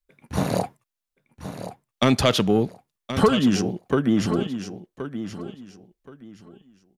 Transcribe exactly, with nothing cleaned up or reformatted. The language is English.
Untouchable. Untouchable. Per usual. Per usual. Per usual. Per usual. Per usual. Per usual.